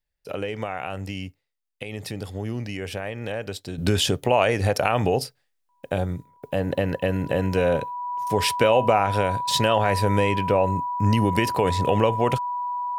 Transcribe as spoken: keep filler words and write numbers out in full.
Alleen maar aan die eenentwintig miljoen die er zijn, hè, dus de, de supply, het aanbod, um, en, en, en, en de voorspelbare snelheid waarmee er dan nieuwe bitcoins in omloop worden.